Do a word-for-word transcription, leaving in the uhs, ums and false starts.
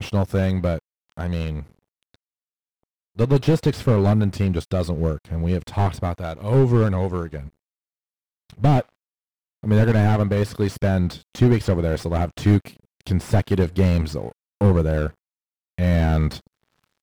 national thing, but I mean, the logistics for a London team just doesn't work, and we have talked about that over and over again. But I mean, they're going to have them basically spend two weeks over there, so they'll have two consecutive games over there, and